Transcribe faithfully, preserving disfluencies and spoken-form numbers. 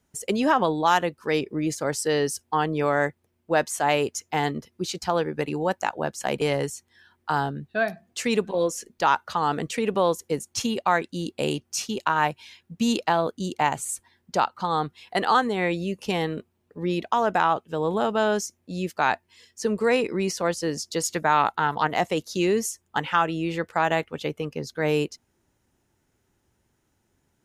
And you have a lot of great resources on your website, and we should tell everybody what that website is. Um, sure. treatables dot com, and Treatables is T R E A T I B L E S dot com. And on there, you can read all about Villalobos. You've got some great resources just about um, on F A Qs on how to use your product, which I think is great.